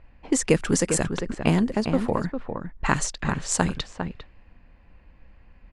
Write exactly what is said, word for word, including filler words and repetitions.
His gift was accepted, and, as before, passed out of sight.